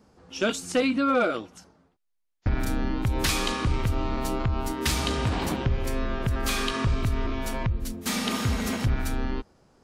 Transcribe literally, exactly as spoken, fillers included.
Just say the word.